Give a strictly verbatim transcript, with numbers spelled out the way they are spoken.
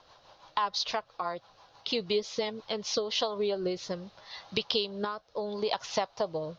Abstract art, cubism, and social realism became not only acceptable